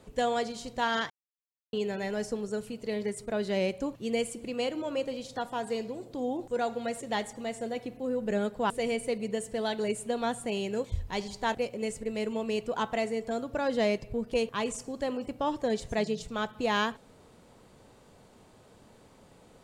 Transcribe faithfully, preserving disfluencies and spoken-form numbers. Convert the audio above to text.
Então, a gente está... Né? Nós somos anfitriãs desse projeto e nesse primeiro momento a gente está fazendo um tour por algumas cidades, começando aqui por Rio Branco, a ser recebidas pela Gleice Damasceno. A gente está nesse primeiro momento apresentando o projeto, porque a escuta é muito importante para a gente mapear